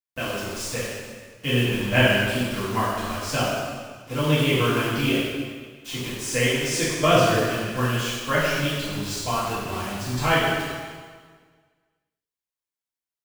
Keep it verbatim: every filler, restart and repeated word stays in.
That was a mistake. It had been better to keep the remark to myself. It only gave her an idea. She could save the sick buzzard and furnish fresh meat to the spotted lions and tigers.